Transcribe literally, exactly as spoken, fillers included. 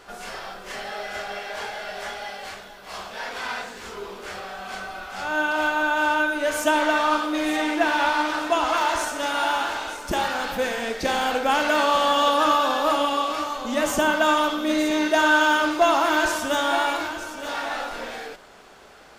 سلام میرم با حسرت طرف کربلا، یه سلام میرم با حسرت